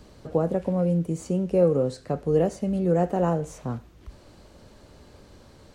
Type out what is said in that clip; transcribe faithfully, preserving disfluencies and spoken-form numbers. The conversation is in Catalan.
quatre coma vint-i-cinc euros, que podrà ser millorat a l'alça.